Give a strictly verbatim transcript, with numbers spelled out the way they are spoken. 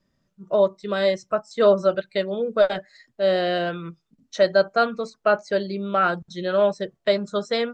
ottima e spaziosa perché comunque ehm, c'è da tanto spazio all'immagine, no? Se- penso sempre